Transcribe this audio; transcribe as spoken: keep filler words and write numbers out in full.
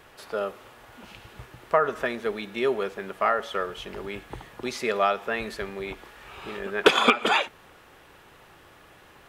The part of the things that we deal with in the fire service, you know, we we see a lot of things, and we, you know, that.